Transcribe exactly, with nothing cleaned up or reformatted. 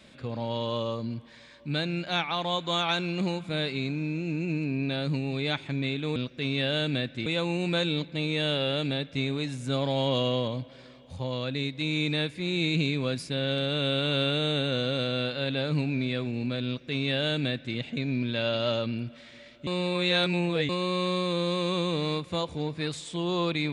الكرام من أعرض عنه فإنه يحمل القيامة يوم القيامة وزرا خالدين فيه وساء لهم يوم القيامة حملا ينفخ في الصور